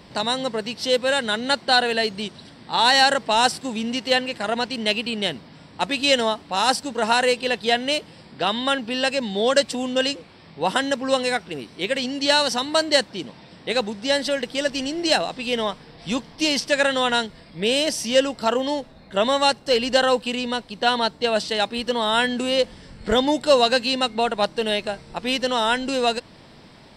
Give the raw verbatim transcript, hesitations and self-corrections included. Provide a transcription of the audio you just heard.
තමන්ව ප්‍රතික්ෂේප වෙලා නන්නත්තර වෙලා ඉද්දි ආය අර පාස්කු වින්දිතයන්ගේ කරමතින් නැගිටින්න යන්නේ. අපි කියනවා පාස්කු ප්‍රහාරය කියලා කියන්නේ ගම්මන් පිල්ලගේ මෝඩ චූන් වලින් වහන්න පුළුවන් එකක් නෙවෙයි. ඒකට ඉන්දියාව සම්බන්ධයක් තියෙනවා. ඒක බුද්ධ්‍යංශ වලට කියලා තියෙන ඉන්දියාව. අපි කියනවා යුක්තිය ඉෂ්ට කරනවා නම් මේ සියලු කරුණු ක්‍රමවත්ව එලිදරව් කිරීමක් ඉතාම අත්‍යවශ්‍යයි. අපි හිතනවා ආණ්ඩුවේ ප්‍රමුඛ වගකීමක් බවට පත් වෙනවා ඒක. අපි හිතනවා ආණ්ඩුවේ වග